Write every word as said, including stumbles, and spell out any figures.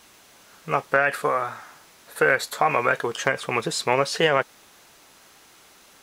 Not bad for a first time I work with Transformers this small. Let's see how I